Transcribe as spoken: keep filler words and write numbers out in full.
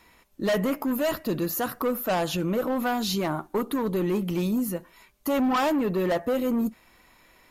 La découverte de sarcophages mérovingiens autour de l'église témoigne de la pérennité